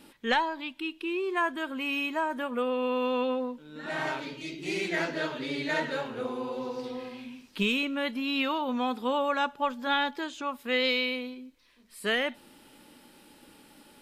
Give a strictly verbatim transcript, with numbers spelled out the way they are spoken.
La rikiki, la derli, la derlo. La rikiki, la derli, la derlo. Qui me dit, oh mon drôle, approche d'un te chauffer. C'est